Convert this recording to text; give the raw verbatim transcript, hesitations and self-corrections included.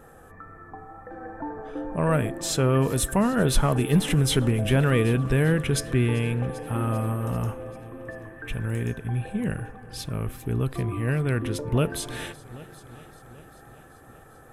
Alright, so as far as how the instruments are being generated, they're just being uh, generated in here. So if we look in here, they're just blips.